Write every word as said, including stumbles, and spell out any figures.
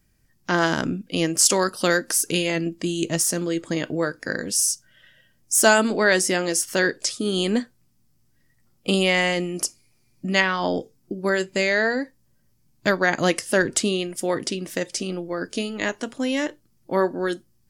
um, and store clerks and the assembly plant workers. Some were as young as thirteen. And now, were there around like thirteen, fourteen, fifteen working at the plant? Or were